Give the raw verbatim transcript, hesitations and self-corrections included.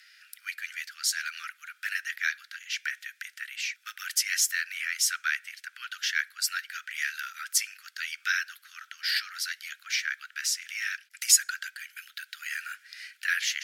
Új könyvét hozza el a Margóra Benedek Ágota és Pető Péter is. Babarczy Eszter néhány szabályt írt a boldogsághoz, Nagy Gabriella a cinkotai bádokhordós sorozatgyilkosságot beszéli el. Tisza Kata könyvbemutatóján a társ és